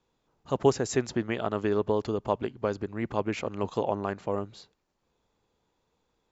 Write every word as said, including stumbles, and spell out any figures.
Her post has since been made unavailable to the public but has been republished on local online forums.